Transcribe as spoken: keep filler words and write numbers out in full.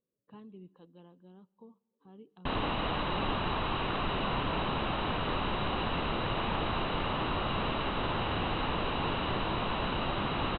kandi bikagaragara ko hari